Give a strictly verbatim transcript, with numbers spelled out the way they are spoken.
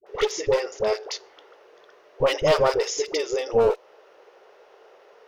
precedents that whenever the citizen or